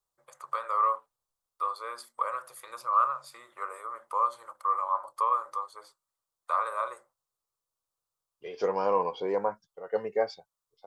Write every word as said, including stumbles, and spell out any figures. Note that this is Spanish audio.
Estupendo, bro. Entonces, bueno, este fin de semana, sí, yo le digo a mi esposo y nos programamos todo, entonces, dale, dale. Listo, hermano, no se diga más. Te espero acá en mi casa.